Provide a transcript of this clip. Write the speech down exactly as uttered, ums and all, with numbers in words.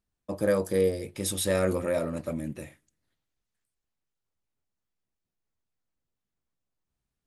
No creo que, que eso sea algo real, honestamente.